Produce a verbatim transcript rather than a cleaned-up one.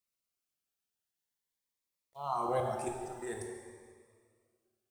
Ah, bueno, aquí también.